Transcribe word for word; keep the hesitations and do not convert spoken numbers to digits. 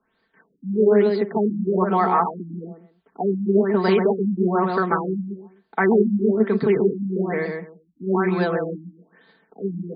Lord, to come to you more often. Are you willing to lay down your will for mine? Are you willing to completely surrender? Are you willing?